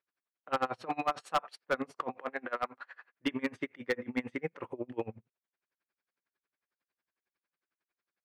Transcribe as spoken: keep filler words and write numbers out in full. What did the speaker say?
uh, semua substance komponen dalam dimensi tiga dimensi ini terhubung.